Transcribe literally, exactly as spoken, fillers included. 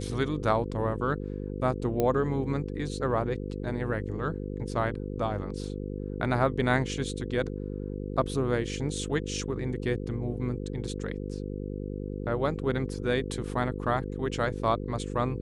There's little doubt, however, that the water movement is erratic and irregular inside the islands, and I have been anxious to get observations which will indicate the movement in the strait. I went with him today to find a crack which I thought must run